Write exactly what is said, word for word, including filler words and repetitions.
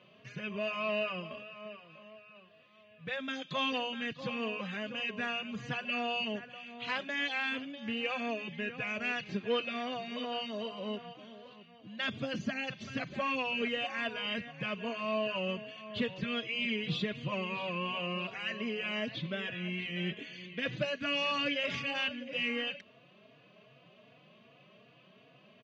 زوا به مقام تو همه دم سلام، همه انبیا به درت غلام. نفست صفای علت دوام، که تو ای شفا علی اکبری. به فدای خنده